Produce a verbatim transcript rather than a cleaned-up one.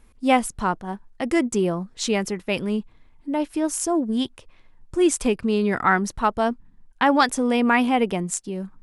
Yes, Papa, a good deal, she answered faintly, and I feel so weak. Please take me in your arms, Papa. I want to lay my head against you.